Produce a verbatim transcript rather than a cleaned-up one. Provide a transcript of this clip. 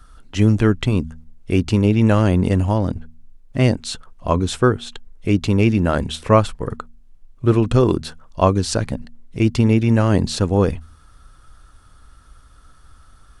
June thirteenth, eighteen eighty-nine in Holland. Ants, August first, eighteen eighty-nine, Strasbourg. Little toads, August second, eighteen eighty-nine, Savoy.